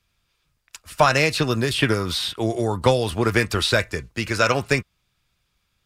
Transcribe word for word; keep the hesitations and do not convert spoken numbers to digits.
financial initiatives or, or goals would have intersected, because I don't think